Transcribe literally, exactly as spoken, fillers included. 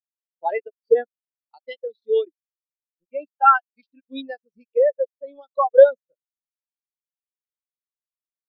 quarenta por cento. Atentem os senhores. Ninguém está distribuindo essas riquezas sem uma cobrança.